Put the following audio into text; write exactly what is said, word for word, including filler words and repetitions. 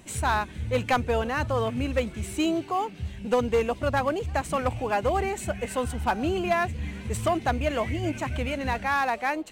El campeonato dos mil veinticinco, donde los protagonistas son los jugadores, son sus familias, son también los hinchas que vienen acá a la cancha.